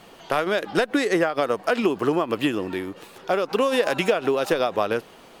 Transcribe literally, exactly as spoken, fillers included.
ဒါပေမဲ့လက်တွေ့အရာကတော့အဲ့လိုဘယ်လိုမှမပြည့်စုံသေးဘူးအဲ့တော့သူတို့ရဲ့အဓိကလိုအပ်ချက်ကဘာလဲ